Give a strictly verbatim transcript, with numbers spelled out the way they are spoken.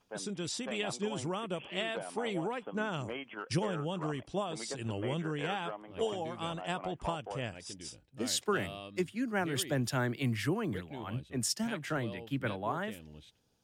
Listen to C B S News Roundup ad-free right now. Join Wondery Plus in the Wondery app or on Apple Podcasts. This spring, um, if you'd rather Gary, spend time enjoying your lawn instead of trying to keep it alive,